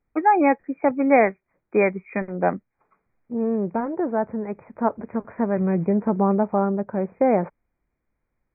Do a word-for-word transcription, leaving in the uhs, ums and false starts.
Buradan yakışabilir diye düşündüm. Hmm, ben de zaten ekşi tatlı çok severim. Böyle gün tabağında falan da karışıyor ya.